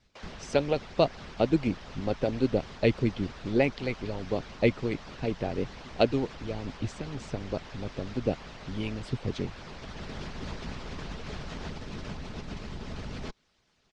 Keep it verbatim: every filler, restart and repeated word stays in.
ꯁꯪꯂꯛꯄ ꯑꯗꯨꯒꯤ ꯃꯇꯝꯗꯨꯗ ꯑꯩꯈꯣꯏꯒꯤ ꯂꯦꯛ ꯂꯦꯛ ꯂꯥꯎꯕ ꯑꯩꯈꯣꯏ ꯍꯥꯏꯇꯥꯔꯦ ꯑꯗꯣ ꯌꯥꯝ ꯏꯁꯪ ꯁꯪꯕ ꯃꯇꯝꯗꯨꯗ ꯌꯦꯡꯉꯁꯨ ꯐꯖꯩ꯫